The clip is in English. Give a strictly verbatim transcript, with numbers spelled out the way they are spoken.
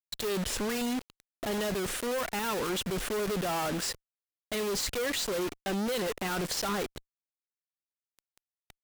stood three, another four hours before the dogs, and was scarcely a minute out of sight.